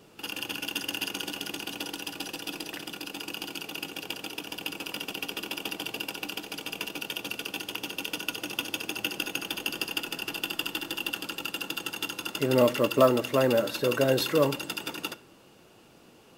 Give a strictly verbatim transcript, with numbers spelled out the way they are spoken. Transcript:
Even after I've blown the flame out, it's still going strong.